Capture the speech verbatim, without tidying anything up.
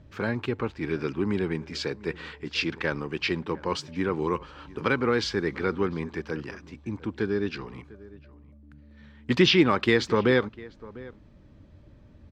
franchi a partire dal duemilaventisette e circa novecento posti di lavoro dovrebbero essere gradualmente tagliati in tutte le regioni. Il Ticino ha chiesto a Bernie